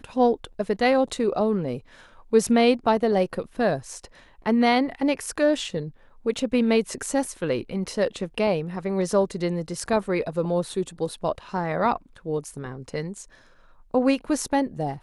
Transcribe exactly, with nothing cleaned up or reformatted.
halt of a day or two only was made by the lake at first, and then an excursion which had been made successfully in search of game having resulted in the discovery of a more suitable spot higher up towards the mountains. A week was spent there,